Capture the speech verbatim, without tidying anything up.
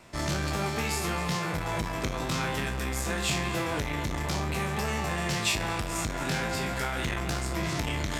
Тисячі доріг, поки плине час, земля тікає на спині.